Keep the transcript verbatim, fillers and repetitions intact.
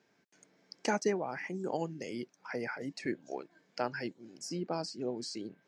家姐話興安里係喺屯門，但係唔知巴士路線